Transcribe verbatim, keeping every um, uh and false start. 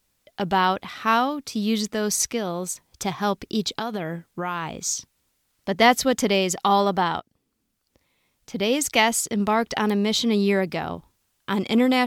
about how to use those skills to help each other rise. But that's what today's all about. Today's guest embarked on a mission a year ago, on interna-